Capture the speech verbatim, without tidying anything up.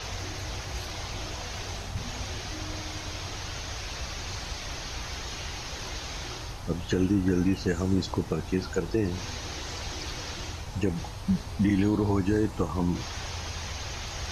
अब जल्दी जल्दी से हम इसको परचेज़ करते हैं। जब डिलीवर हो जाए तो हम